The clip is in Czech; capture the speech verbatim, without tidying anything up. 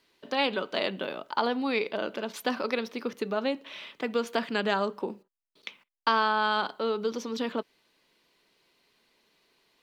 to je jedno, to je jedno, jo. Ale můj teda vztah, o kterém se teď chci bavit, tak byl vztah na dálku. A byl to samozřejmě chlap,